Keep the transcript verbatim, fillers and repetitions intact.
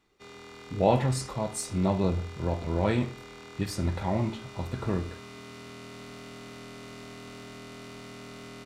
Walter Scott's novel Rob Roy gives an account of the kirk.